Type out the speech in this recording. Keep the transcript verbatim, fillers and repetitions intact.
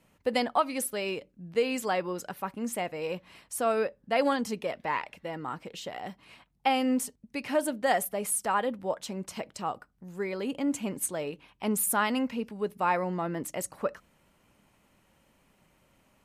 But then obviously these labels are fucking savvy, so they wanted to get back their market share. And because of this, they started watching TikTok really intensely and signing people with viral moments as quickly.